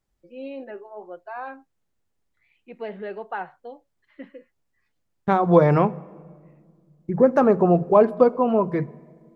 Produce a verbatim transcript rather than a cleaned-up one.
luego Bogotá y pues luego Pasto. Ah, bueno. Y cuéntame, como cuál fue como que